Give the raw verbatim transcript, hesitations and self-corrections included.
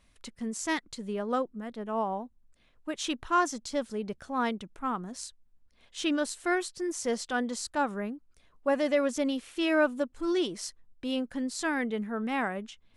to consent to the elopement at all, which she positively declined to promise, she must first insist on discovering whether there was any fear of the police being concerned in her marriage